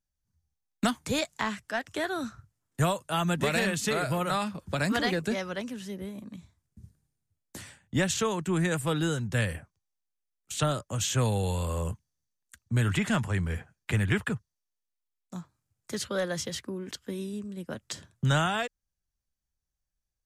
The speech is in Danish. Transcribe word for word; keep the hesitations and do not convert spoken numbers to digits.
Nå. Det er godt gættet. Jo, ja, men det hvordan, kan jeg se på dig. Nå, hvordan kan hvordan, du gætte det? Ja, hvordan kan du se det egentlig? Jeg så, du her forleden dag sad og så uh, Melodi Grand Prix med Kenneth Lytke. Nå, det troede jeg ellers, jeg skulle rimelig godt. Nej.